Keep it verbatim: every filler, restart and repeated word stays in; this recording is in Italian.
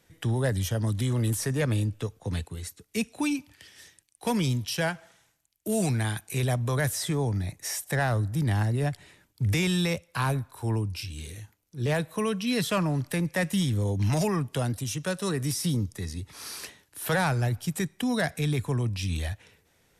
diciamo di un insediamento come questo. E qui comincia una elaborazione straordinaria delle arcologie. Le arcologie sono un tentativo molto anticipatore di sintesi fra l'architettura e l'ecologia,